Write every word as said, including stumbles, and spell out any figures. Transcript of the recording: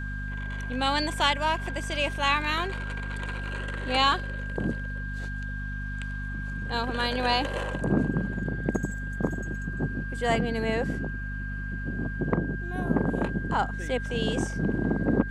You mowing the sidewalk for the city of Flower Mound? Yeah? Oh, am I in your way? Would you like me to move? Move. Oh, say please.